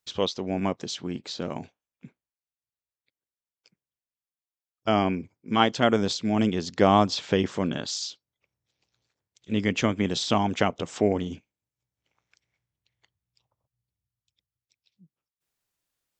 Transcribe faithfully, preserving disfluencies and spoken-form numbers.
supposed to warm up this week, so um my title this morning is God's Faithfulness. And you can turn with me to Psalm chapter forty.